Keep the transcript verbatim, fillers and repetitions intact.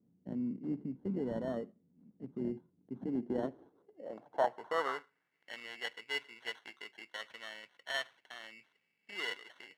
And you can figure that out if we distribute the x and pass this over, and you get that this is just equal to plus or minus f times u over c.